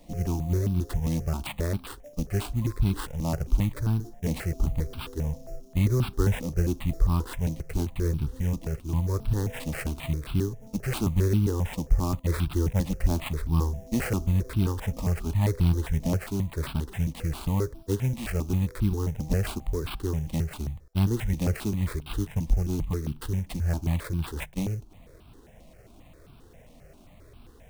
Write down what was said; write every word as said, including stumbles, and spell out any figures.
it'll learn you to read about stats, but this really takes a lot of playtime and shape protector skill. Beetle's burst ability procs when the character in the field does normal attacks and sets you heal. This ability also procs as you deal heavy attacks as well. This ability also comes with high damage reduction just like Genji's sword, making this ability one of the best support skill in Genshin. Damage reduction is a key component for your team to have maximum sustain.